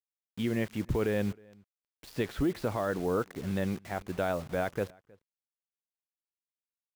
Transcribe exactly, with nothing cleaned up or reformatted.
even if you put in six weeks of hard work and then have to dial it back, that's